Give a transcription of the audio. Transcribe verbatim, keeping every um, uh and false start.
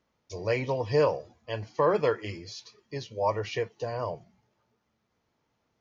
Ladle Hill and further east is Watership Down.